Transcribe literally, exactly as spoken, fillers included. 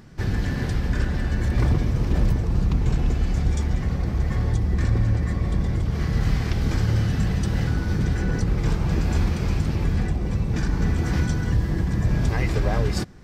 Nice, the rallies.